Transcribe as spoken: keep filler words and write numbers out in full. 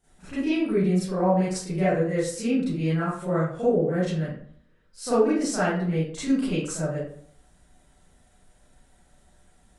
After the ingredients were all mixed together, there seemed to be enough for a whole regiment, so we decided to make two cakes of it.